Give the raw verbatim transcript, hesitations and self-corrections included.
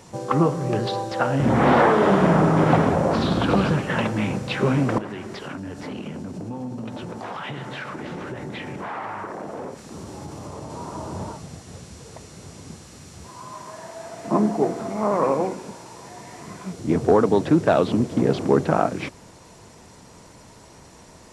glorious time, so that I may join with eternity in a moment of quiet reflection. Uncle Carl. The affordable two thousand Kia Sportage.